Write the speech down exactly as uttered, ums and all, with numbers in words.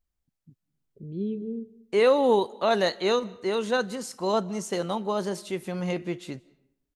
Comigo. Eu, olha, eu, eu já discordo nisso aí. Eu não gosto de assistir filme repetido.